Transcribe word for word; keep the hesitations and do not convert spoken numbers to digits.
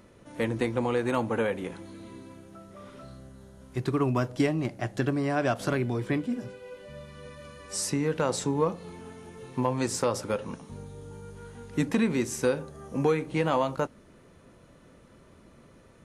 එන දෙන්න මොලේ දින උඹට වැඩිය. එතකොට උඹත් කියන්නේ ඇත්තටම එයාගේ අප්සරාගේ බොයිෆ්‍රෙන්ඩ් කියලා? සියයට අසූවක් මම විශ්වාස කරනවා. ඉතිරි විස්ස උඹයි කියන අවංක